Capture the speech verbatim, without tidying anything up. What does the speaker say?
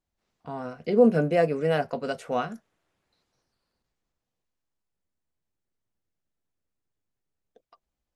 어, 일본 변비약이 우리나라 거보다 좋아?